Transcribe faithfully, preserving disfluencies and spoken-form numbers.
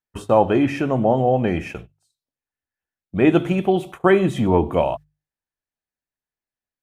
salvation among all nations. May the peoples praise you, O God.